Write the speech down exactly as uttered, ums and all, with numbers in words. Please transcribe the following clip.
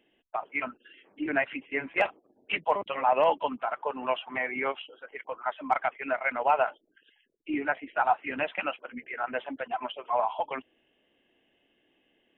y una eficiencia, y por otro lado contar con unos medios, es decir, con unas embarcaciones renovadas y unas instalaciones que nos permitieran desempeñar nuestro trabajo con